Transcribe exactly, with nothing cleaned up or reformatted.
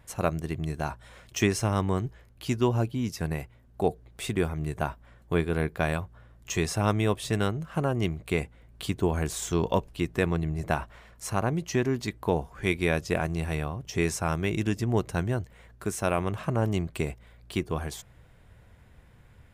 사람들입니다. 죄사함은 기도하기 이전에 꼭 필요합니다. 왜 그럴까요? 죄사함이 없이는 하나님께 기도할 수 없기 때문입니다. 사람이 죄를 짓고 회개하지 아니하여 죄사함에 이르지 못하면 그 사람은 하나님께 기도할 수